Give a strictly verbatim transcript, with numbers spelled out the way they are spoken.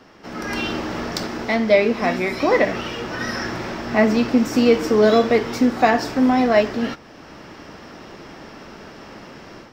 And there you have your glitter. As you can see, it's a little bit too fast for my liking.